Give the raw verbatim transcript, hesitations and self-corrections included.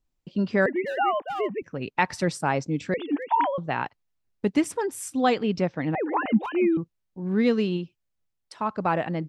taking care of yourself physically, exercise, nutrition, all of that. But this one's slightly different. And I wanted to really talk about it on a